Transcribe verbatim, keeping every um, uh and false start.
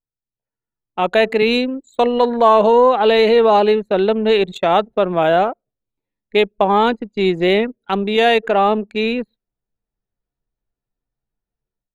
आका करीम सल्लल्लाहु अलैहि वसल्लम ने इरशाद फरमाया कि पांच चीज़ें अंबिया इकराम की